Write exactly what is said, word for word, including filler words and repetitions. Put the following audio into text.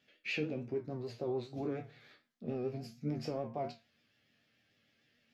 siedem płyt nam zostało z góry, więc niecała paczka.